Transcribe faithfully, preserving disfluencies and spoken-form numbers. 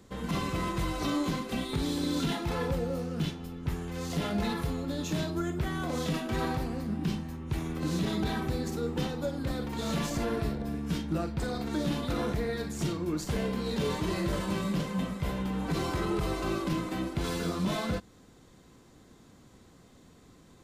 Locked up in your head, so stay again. Come on.